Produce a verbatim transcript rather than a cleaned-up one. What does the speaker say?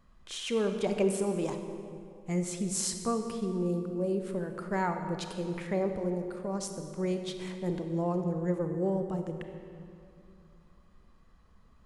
Sure of Jack and Sylvia." As he spoke, he made way for a crowd which came trampling across the bridge and along the river wall by the door.